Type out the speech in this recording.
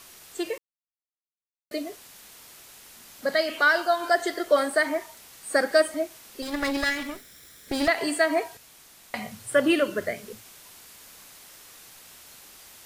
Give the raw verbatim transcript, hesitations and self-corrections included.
ठीक है, बताइए पाल गांव का चित्र कौन सा है? सर्कस है, तीन महिलाएं हैं, पीला ईसा है, सभी लोग बताएंगे।